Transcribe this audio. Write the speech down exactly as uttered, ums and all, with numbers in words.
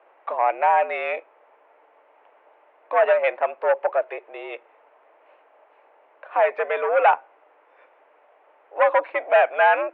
ก่อนหน้านี้ก็ยังเห็นทำตัวปกติดีใครจะไม่รู้ล่ะว่าเขาคิดแบบนั้น